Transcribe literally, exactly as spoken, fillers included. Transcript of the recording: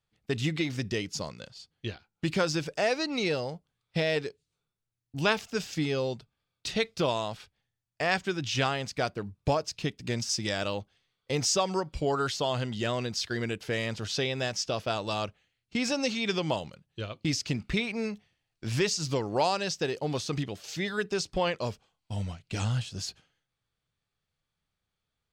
that you gave the dates on this. Yeah. Because if Evan Neal had left the field ticked off after the Giants got their butts kicked against Seattle, and some reporter saw him yelling and screaming at fans or saying that stuff out loud, he's in the heat of the moment. Yep. He's competing. This is the rawness that it, almost some people fear at this point of, oh my gosh, this